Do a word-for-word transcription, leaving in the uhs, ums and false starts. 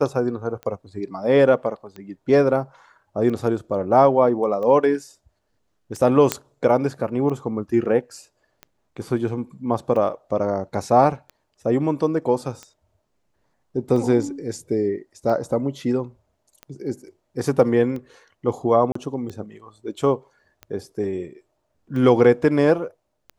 hay dinosaurios para conseguir madera, para conseguir piedra, hay dinosaurios para el agua, hay voladores. Están los grandes carnívoros como el T-Rex, que esos ya son más para, para cazar. O sea, hay un montón de cosas. Entonces, oh. este, está, está muy chido. Este, ese también lo jugaba mucho con mis amigos. De hecho, este, logré tener